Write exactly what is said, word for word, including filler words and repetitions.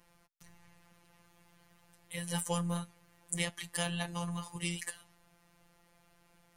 Es la forma de aplicar la norma jurídica.